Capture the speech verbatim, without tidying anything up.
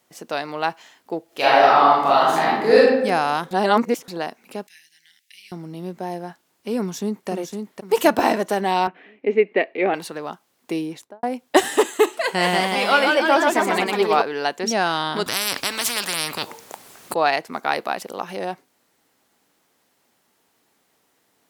Se toi mulle kukkia ja aamulla sänkyyn. Jaa. Lähin ammuttis silleen, mikä päivä tänään? Ei oo mun nimipäivä. Ei oo mun synttäri. synttäri. Mikä päivä tänään? Ja sitten Johannes oli vaan tiistai. Ei, oli, oli, oli tosi semmoinen kiva yllätys. Mutta en mä silti niinku koe, että mä kaipaisin lahjoja.